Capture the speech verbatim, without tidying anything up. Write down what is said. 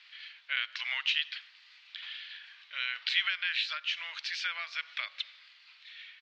tlumočit. Dříve než začnu, chci se vás zeptat.